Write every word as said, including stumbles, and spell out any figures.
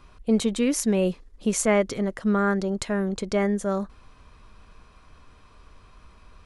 "Introduce me," he said in a commanding tone to Denzel.